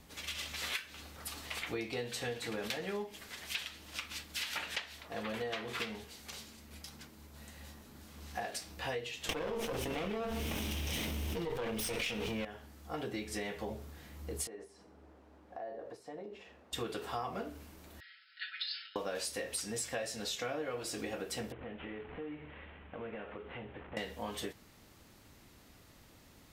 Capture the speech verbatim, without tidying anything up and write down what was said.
We again turn to our manual, and we're now looking at page twelve of the manual. In the bottom section here, under the example, it says add a percentage to a department, and we just follow those steps. In this case, in Australia, obviously we have a ten percent G S T, and we're going to put ten percent onto